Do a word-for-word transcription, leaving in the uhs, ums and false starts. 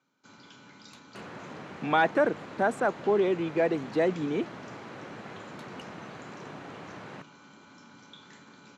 Matar ta sa koriyar riga da hijabi ne?